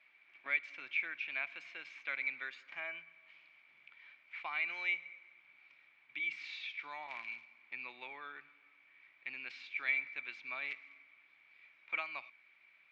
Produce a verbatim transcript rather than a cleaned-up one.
Writes to the church in Ephesus, starting in verse ten. Finally, be strong in the Lord and in the strength of his might. Put on the